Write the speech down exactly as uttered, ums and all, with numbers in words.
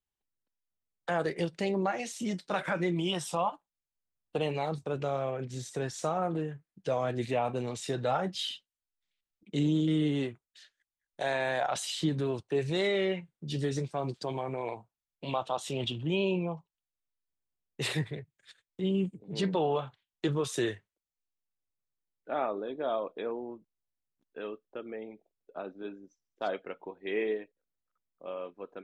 Cara, eu tenho mais ido pra academia só, treinado pra dar uma desestressada, dar uma aliviada na ansiedade e é, assistido T V, de vez em quando tomando uma tacinha de vinho e de Uhum. boa. E você? Ah, legal. Eu, eu também, às vezes, saio para correr, ah, vou